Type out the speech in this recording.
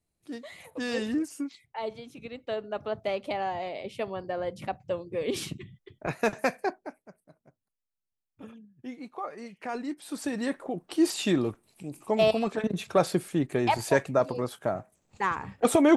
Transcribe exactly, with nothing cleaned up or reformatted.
Que, que isso? A gente gritando na plateia que ela é, chamando ela de Capitão Gancho. E, e, qual- e Calypso seria co- que estilo? Como, É, como que a gente classifica é isso, se é que dá pra porque classificar? dá. Eu sou meio